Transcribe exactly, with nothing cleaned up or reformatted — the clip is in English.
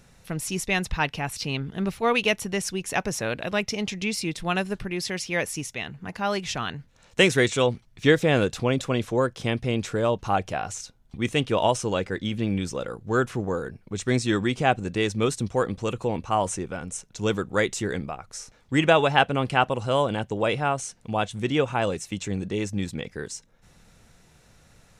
from C-SPAN's podcast team. And before we get to this week's episode, I'd like to introduce you to one of the producers here at C-SPAN, my colleague Sean. Thanks, Rachel. If you're a fan of the twenty twenty-four Campaign Trail podcast, we think you'll also like our evening newsletter, Word for Word, which brings you a recap of the day's most important political and policy events delivered right to your inbox. Read about what happened on Capitol Hill and at the White House, and watch video highlights featuring the day's newsmakers.